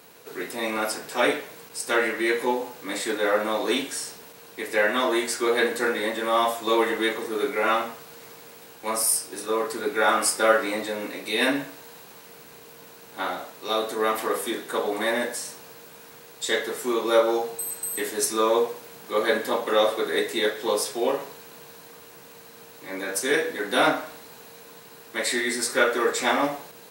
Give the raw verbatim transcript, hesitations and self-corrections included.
The retaining nuts are tight. Start your vehicle, make sure there are no leaks. If there are no leaks, go ahead and turn the engine off, lower your vehicle to the ground. Once it's lowered to the ground, start the engine again. Uh, allow it to run for a few couple minutes. Check the fluid level. If it's low, go ahead and top it off with A T F plus four. And that's it, you're done. Make sure you subscribe to our channel.